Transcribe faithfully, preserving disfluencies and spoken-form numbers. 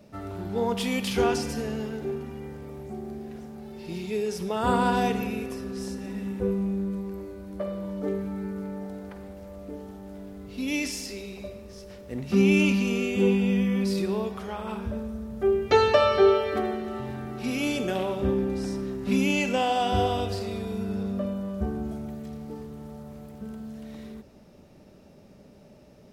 Won't you trust him? He is mighty to save. He sees and he hears your cry. He knows, he loves you.